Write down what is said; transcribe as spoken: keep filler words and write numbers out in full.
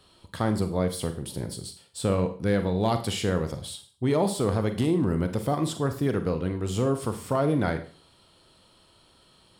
kinds of life circumstances. So they have a lot to share with us. We also have a game room at the Fountain Square Theater building reserved for Friday night